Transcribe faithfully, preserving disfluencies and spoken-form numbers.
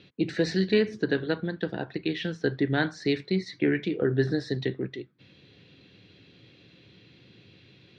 It facilitates the development of applications that demand safety, security, or business integrity.